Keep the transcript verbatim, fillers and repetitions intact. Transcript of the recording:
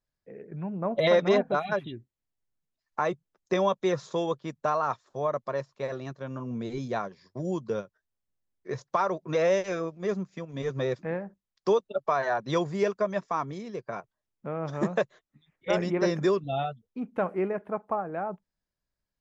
É, não, não, É não faz verdade. sentido. Aí tem uma pessoa que tá lá fora, parece que ela entra no meio e ajuda. Eles param, é o mesmo filme mesmo, é É, todo atrapalhado. E eu vi ele com a minha família, cara. aham. Ele Não, não e ele é, entendeu nada. então, ele é atrapalhado.